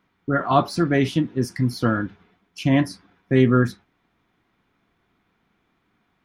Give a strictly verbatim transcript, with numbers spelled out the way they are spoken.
Where observation is concerned, chance favors